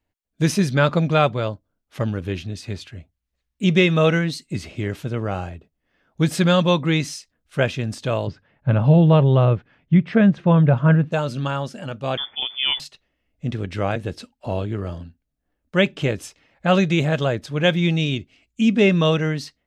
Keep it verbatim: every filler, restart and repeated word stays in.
This is Malcolm Gladwell from Revisionist History. eBay Motors is here for the ride. With some elbow grease, fresh installs, and a whole lot of love, you transformed one hundred thousand miles and a body into a drive that's all your own. Brake kits, L E D headlights, whatever you need, eBay Motors